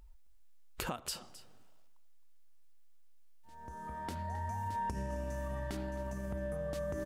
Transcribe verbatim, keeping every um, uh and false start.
Cut.